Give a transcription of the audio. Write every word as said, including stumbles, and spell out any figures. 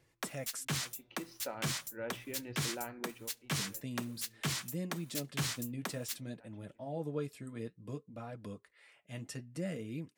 text, Tajikistan, Russian is the language of and themes. Then we jumped into the New Testament and went all the way through it, book by book. And today